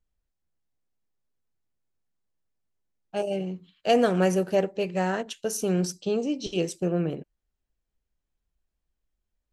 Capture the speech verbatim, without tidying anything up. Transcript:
É, é, não, mas eu quero pegar, tipo assim, uns quinze dias, pelo menos.